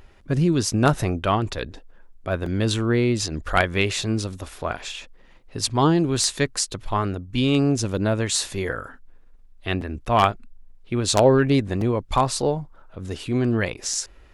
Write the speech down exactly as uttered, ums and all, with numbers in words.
But he was nothing daunted by the miseries and privations of the flesh. His mind was fixed upon the beings of another sphere, and in thought he was already the new apostle of the human race.